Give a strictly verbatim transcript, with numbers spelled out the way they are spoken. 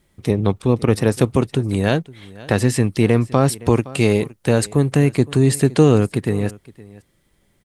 que no pudo aprovechar esta oportunidad, te hace sentir en paz porque te das cuenta de que tuviste todo lo que tenías.